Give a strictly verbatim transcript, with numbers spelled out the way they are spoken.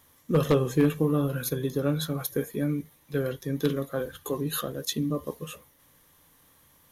Los reducidos pobladores del litoral se abastecían de vertientes locales: Cobija, La Chimba, Paposo.